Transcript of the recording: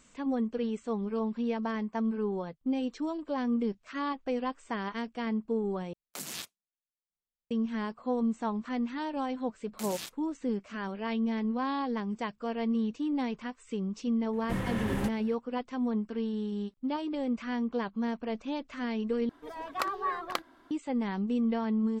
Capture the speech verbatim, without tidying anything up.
รัฐมนตรีส่งโรงพยาบาลตำรวจในช่วงกลางดึกคาดไปรักษาอาการป่วยสิงหาคม สองพันห้าร้อยหกสิบหก ผู้สื่อข่าวรายงานว่าหลังจากกรณีที่นายทักษิณชินวัตรอดีตนายกรัฐมนตรีได้เดินทางกลับมาประเทศไทยโดยที่สนามบินดอนเมือง